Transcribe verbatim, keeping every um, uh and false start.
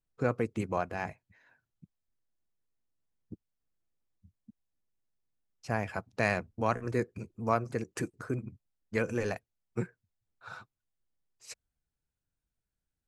เพื่อไปตีบอสได้ ใช่ครับแต่บอสมันจะบอสมันจะถึกขึ้นเยอะเลยแหละ